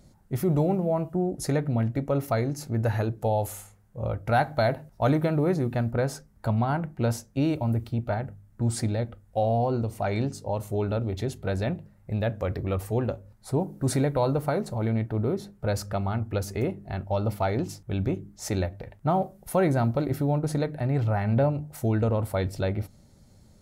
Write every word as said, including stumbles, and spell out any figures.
If you don't want to select multiple files with the help of uh, trackpad, all you can do is you can press Command plus A on the keypad to select all the files or folder which is present in that particular folder. So to select all the files, all you need to do is press Command plus A and all the files will be selected. Now, for example, if you want to select any random folder or files, like if